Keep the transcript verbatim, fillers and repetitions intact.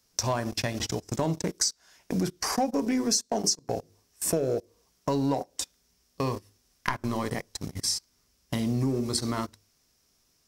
time-changed orthodontics. It was probably responsible for a lot of adenoidectomies, an enormous amount